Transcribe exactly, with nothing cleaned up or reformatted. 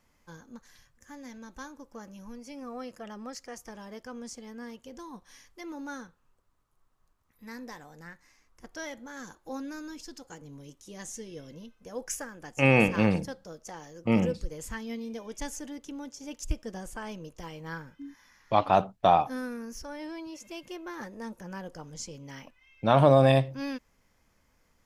あまあ、かんない、まあ、バンコクは日本人が多いからもしかしたらあれかもしれないけど、でもまあなんだろうな、例えば女の人とかにも行きやすいようにで、奥さんたちがさ、うんうん、ちょっとじゃあグループで さん,よ 人でお茶する気持ちで来てくださいみたいな、分かった、うん、そういう風にしていけばなんかなるかもしれない。なるほどね、うん